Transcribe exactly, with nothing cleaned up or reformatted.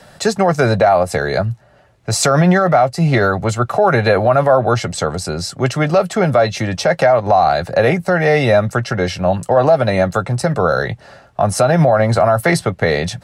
just north of the Dallas area. The sermon you're about to hear was recorded at one of our worship services, which we'd love to invite you to check out live at eight thirty a.m. for traditional or eleven a.m. for contemporary on Sunday mornings on our Facebook page